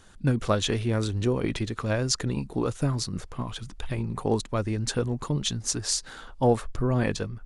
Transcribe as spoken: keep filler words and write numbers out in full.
No pleasure he has enjoyed, he declares, can equal a thousandth part of the pain caused by the internal consciousness of pariahdom.